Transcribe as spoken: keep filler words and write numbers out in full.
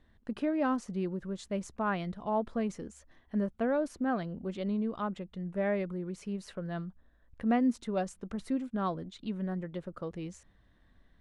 The curiosity with which they spy into all places, and the thorough smelling which any new object invariably receives from them, commends to us the pursuit of knowledge even under difficulties.